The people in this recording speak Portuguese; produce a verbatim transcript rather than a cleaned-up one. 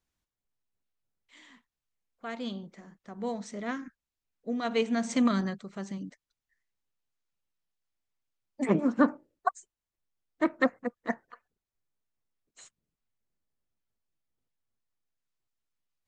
Quarenta, tá bom? Será? Uma vez na semana eu tô fazendo.